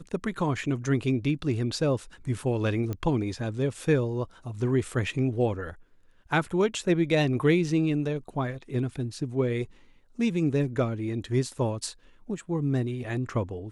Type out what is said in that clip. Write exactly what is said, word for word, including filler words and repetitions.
with the precaution of drinking deeply himself before letting the ponies have their fill of the refreshing water, after which they began grazing in their quiet, inoffensive way, leaving their guardian to his thoughts, which were many and troubled.